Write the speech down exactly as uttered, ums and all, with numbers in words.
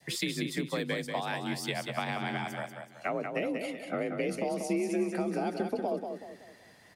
season to play baseball at U C F if I have my math right. I would think. I mean, baseball season comes after football.